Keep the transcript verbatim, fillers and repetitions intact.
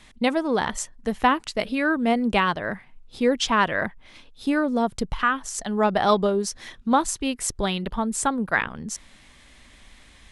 Nevertheless, the fact that here men gather, here chatter, here love to pass and rub elbows, must be explained upon some grounds.